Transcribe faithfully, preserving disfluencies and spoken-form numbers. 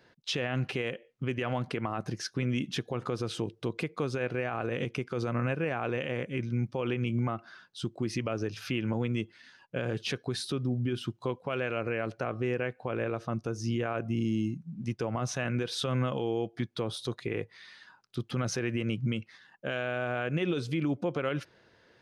c'è anche, vediamo anche Matrix, quindi c'è qualcosa sotto. Che cosa è reale e che cosa non è reale è un po' l'enigma su cui si basa il film, quindi eh, c'è questo dubbio su co- qual è la realtà vera e qual è la fantasia di, di Thomas Anderson, o piuttosto che tutta una serie di enigmi. Eh, nello sviluppo però il